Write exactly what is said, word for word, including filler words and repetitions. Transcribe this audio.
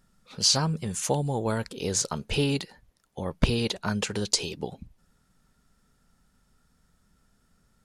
Some informal work is unpaid or paid under the table.